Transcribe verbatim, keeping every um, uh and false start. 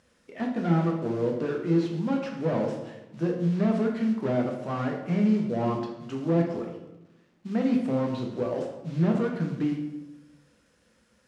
In the economic world, there is much wealth that never can gratify any want directly. Many forms of wealth never can be